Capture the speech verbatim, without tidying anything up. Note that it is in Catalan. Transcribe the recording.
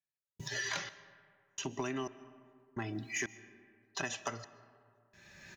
Suplent el menys, tres partits.